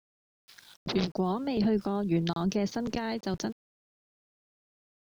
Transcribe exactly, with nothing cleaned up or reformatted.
如果未去過元朗嘅新街就真